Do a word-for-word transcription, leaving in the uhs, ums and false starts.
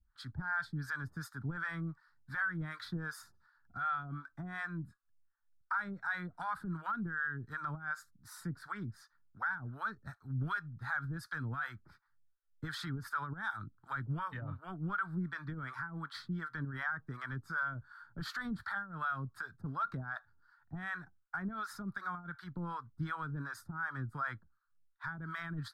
She passed. She was in assisted living, very anxious. Um, and I, I often wonder in the last six weeks, wow, what would have this been like if she was still around? Like, what, yeah. what what have we been doing? How would she have been reacting? And it's a, a strange parallel to, to look at. And I know something a lot of people deal with in this time is like how to manage